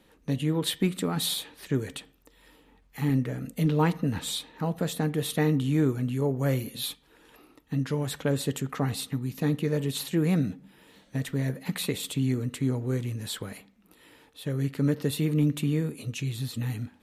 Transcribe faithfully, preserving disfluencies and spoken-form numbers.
that you will speak to us through it and um, enlighten us. Help us to understand you and your ways and draw us closer to Christ. And we thank you that it's through him that we have access to you and to your word in this way. So we commit this evening to you in Jesus' name.